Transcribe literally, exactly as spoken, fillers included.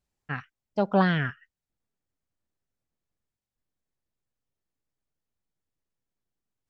ค่ะเจ้ากล้า